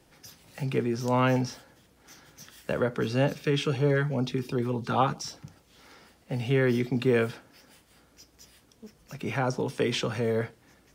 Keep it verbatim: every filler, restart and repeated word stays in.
and give these lines that represent facial hair, one, two, three little dots. And here you can give, like he has little facial hair,